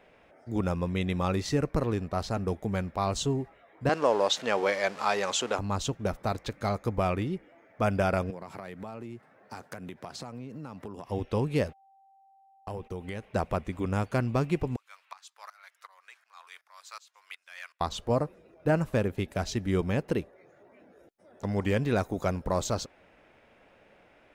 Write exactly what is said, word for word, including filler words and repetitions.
guna meminimalisir perlintasan dokumen palsu dan lolosnya W N A yang sudah masuk daftar cekal ke Bali. Bandara Ngurah Rai Bali akan dipasangi enam puluh autogate. Autogate dapat digunakan bagi pemegang paspor elektronik melalui proses pemindaian paspor dan verifikasi biometrik. Kemudian dilakukan proses